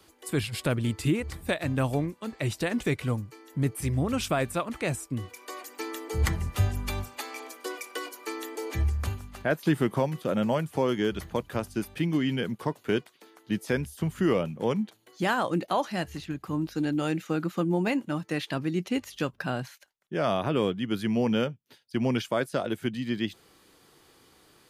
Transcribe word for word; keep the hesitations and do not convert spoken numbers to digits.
Zwischen Stabilität, Veränderung und echter Entwicklung. Mit Simone Schweizer und Gästen. Herzlich willkommen zu einer neuen Folge des Podcastes Pinguine im Cockpit, Lizenz zum Führen. Und? Ja, und auch herzlich willkommen zu einer neuen Folge von Moment noch, der Stabilitätsjobcast. Ja, hallo, liebe Simone. Simone Schweizer, alle für die, die dich